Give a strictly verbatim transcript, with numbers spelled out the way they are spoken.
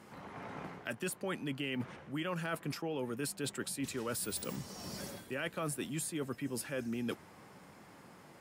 At this point in the game, we don't have control over this district's C T O S system. The icons that you see over people's head mean that